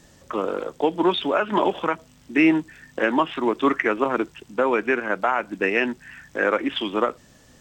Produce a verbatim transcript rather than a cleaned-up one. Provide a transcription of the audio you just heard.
قبرص. وأزمة أخرى بين مصر وتركيا ظهرت بوادرها بعد بيان رئيس وزراء